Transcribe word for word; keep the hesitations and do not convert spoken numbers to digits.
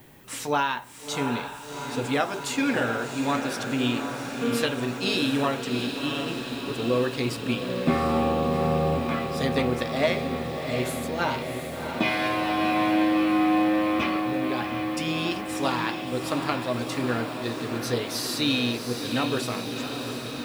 flat tuning. So if you have a tuner, you want this to be, instead of an E, you want it to be E with a lowercase b. Same thing with the A, A flat. And then we got D flat, but sometimes on the tuner it, it would say C with the number sign.